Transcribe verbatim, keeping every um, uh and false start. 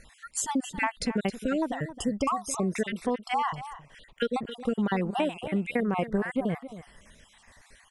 Send me back to my father to death some dreadful death, but let me go my way and bear my burden.